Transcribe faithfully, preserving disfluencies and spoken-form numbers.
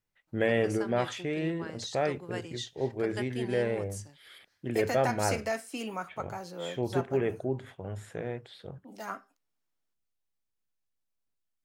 Mais Это le сам не очень marché, en tout понимаешь, cas, что il peut il говоришь, au когда Brésil, il est переэмоция. il est Это pas так mal, всегда в фильмах tu vois? показывают Surtout pour les западных. cours de français, tout ça. Да.